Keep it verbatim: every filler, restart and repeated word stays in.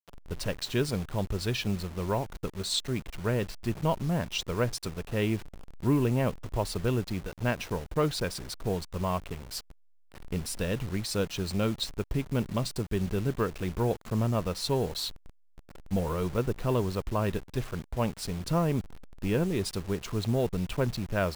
The textures and compositions of the rock that was streaked red did not match the rest of the cave, ruling out the possibility that natural processes caused the markings. Instead, researchers note the pigment must have been deliberately brought from another source. Moreover, the color was applied at different points in time, the earliest of which was more than twenty thousand